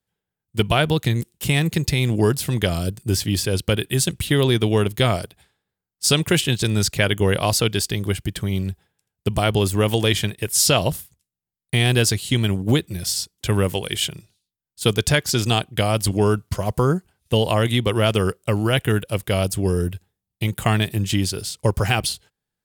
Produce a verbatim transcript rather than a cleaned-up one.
The Bible can, can contain words from God, this view says, but it isn't purely the Word of God. Some Christians in this category also distinguish between the Bible as revelation itself and as a human witness to revelation. So the text is not God's Word proper, they'll argue, but rather a record of God's Word incarnate in Jesus, or perhaps